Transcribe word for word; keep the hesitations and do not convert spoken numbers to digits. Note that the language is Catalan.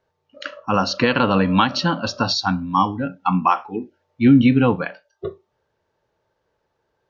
A l'esquerra de la imatge està sant Maure amb bàcul i un llibre obert.